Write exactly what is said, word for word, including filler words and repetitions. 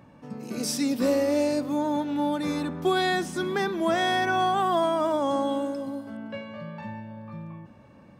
Y si debo morir, pues me muero.